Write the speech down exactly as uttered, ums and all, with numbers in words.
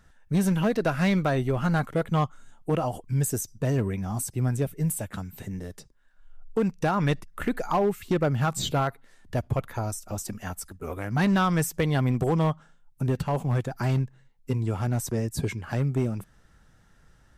Wir sind heute daheim bei Johanna Klöckner oder auch Misses Bellringers, wie man sie auf Instagram findet. Und damit Glück auf hier beim Herzschlag, der Podcast aus dem Erzgebirge. Mein Name ist Benjamin Brunner und wir tauchen heute ein in Johannas Welt zwischen Heimweh und